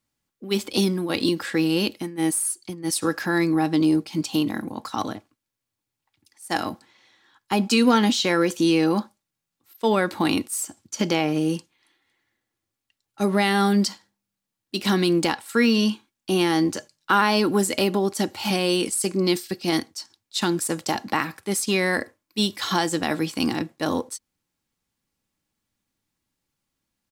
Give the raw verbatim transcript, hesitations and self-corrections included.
within what you create in this, in this recurring revenue container, we'll call it. So I do want to share with you four points today around becoming debt-free. And I was able to pay significant chunks of debt back this year because of everything I've built.